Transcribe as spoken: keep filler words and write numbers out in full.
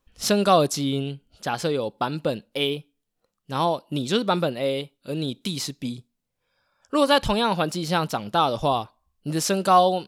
身高的基因假设有版本 A， 然后你就是版本 A， 而你弟是 B。如果在同样的环境下长大的话，你的身高